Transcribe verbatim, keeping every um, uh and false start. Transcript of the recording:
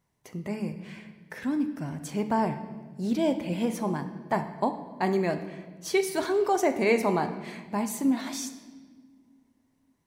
근데 그러니까 제발 일에 대해서만 딱 어? 아니면 실수한 것에 대해서만 말씀을 하시